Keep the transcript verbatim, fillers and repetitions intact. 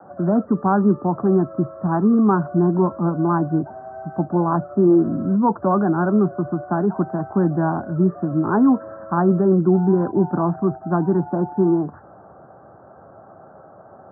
veću pažnju poklanjati starijima nego mlađoj populaciji. Zbog toga, naravno, što se starih očekuje da više znaju, a i da im dublje u prošlost zadire sećanje